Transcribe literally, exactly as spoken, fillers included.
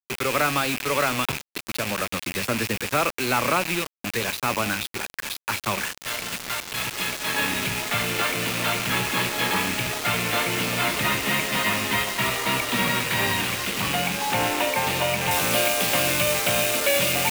programa y programa escuchamos las noticias. Antes de empezar, la radio de las sábanas blancas. Hasta ahora.